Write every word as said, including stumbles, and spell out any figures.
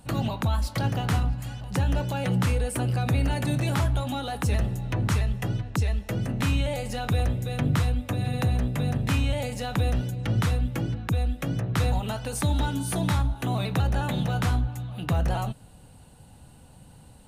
কুমা পাঁচ টাকা দাম জাঙ্গা পায়েল তীরে সংখ্যা মিনা যদি হটো মালা চেন চেন চেন দিয়ে যাবেন পেন পেন পেন পেন দিয়ে যাবেন পেন পেন পেন ওনাতে সমান সমান নয় বাদাম বাদাম বাদাম